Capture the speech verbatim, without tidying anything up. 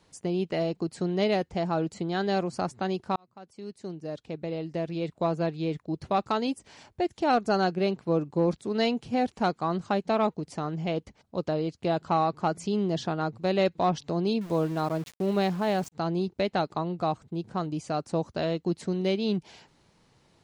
Տեղեկությունները, թե Հարությունյանը Ռուսաստանի քաղաքացիություն ձեռք է բերել դեռ երկու հազար երկու թվականից, պետք է արձանագրենք, որ գործ ունենք հերթական խայտառակության հետ։ Օտարերկրյա քաղաքացին նշանակվել է պաշտոնի, որն առնչվում է Հայաստանի պետական գաղտնիք հանդիսացող տեղեկություններին,